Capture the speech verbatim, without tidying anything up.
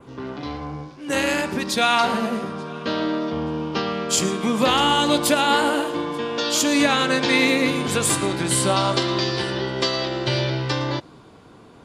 Не печаль, чи бувало так, що я не міг заснути сам.